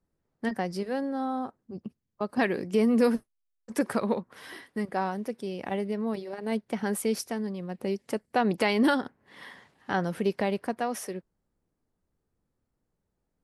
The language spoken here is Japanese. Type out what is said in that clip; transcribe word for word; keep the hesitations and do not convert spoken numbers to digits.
なんか自分のわかる言動とかを、なんかあの時あれでもう言わないって反省したのにまた言っちゃったみたいな、あの振り返り方をする